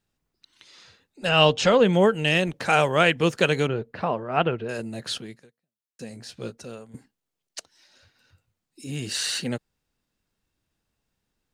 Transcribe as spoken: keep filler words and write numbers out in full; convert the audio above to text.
Now, Charlie Morton and Kyle Wright both got to go to Colorado to end next week. Things, but um, eesh, you know.